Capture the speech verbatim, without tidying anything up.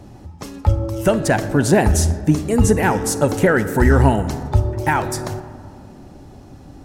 Thumbtack presents the ins and outs of caring for your home. Out.